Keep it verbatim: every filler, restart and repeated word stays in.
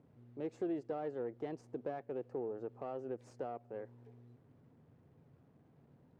Make sure these dies are against the back of the tool. There's a positive stop there.